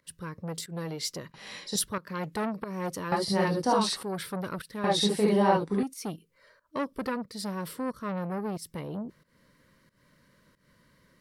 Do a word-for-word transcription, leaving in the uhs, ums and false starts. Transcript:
sprak met journalisten. Ze sprak haar dankbaarheid uit naar de taskforce van de Australische federale politie. Ook bedankte ze haar voorganger Maurice Payne